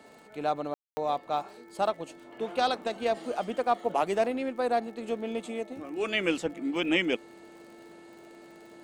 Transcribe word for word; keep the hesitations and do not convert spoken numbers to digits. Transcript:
किला बनवाया, आपका सारा कुछ। तो क्या लगता है कि आपको अभी तक आपको भागीदारी नहीं मिल पाई राजनीतिक जो मिलनी चाहिए थी? वो नहीं मिल सकी, वो नहीं मिल